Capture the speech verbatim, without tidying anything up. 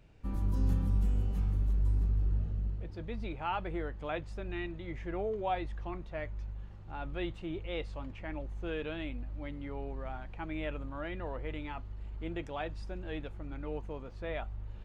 It's a busy harbour here at Gladstone, and you should always contact uh, V T S on channel thirteen when you're uh, coming out of the marina or heading up into Gladstone, either from the north or the south.